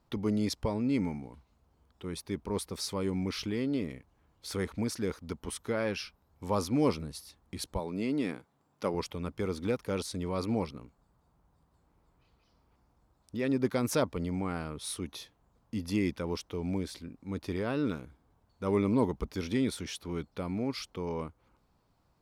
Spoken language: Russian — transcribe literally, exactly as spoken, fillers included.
бы неисполнимому. То есть ты просто в своем мышлении, в своих мыслях допускаешь возможность исполнения того, что на первый взгляд кажется невозможным. Я не до конца понимаю суть идеи того, что мысль материальна. Довольно много подтверждений существует тому, что